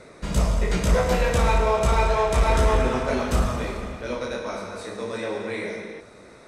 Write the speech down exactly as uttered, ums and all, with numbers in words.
Lo que te pasa, haciendo media aburrida.